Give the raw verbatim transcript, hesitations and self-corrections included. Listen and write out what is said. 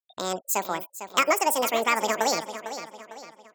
and so forth. Now, most of us in this room probably don't believe.